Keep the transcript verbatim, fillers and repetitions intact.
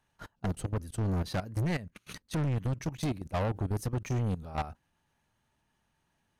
총바디 조나샤 디네 정리도 쭉지 나와 그게 잡아 주니까